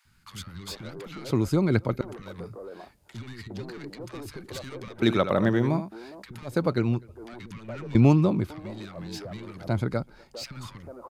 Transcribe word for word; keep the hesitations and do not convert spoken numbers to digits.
O sea, si no encuentro la solución, él es parte del problema. Y yo le dije, ¿yo qué, qué puedo hacer? Que si yo una película para mí mismo, ¿qué puedo hacer para que el mundo, mi mundo, mi familia, mis amigos que están cerca, sea mejor?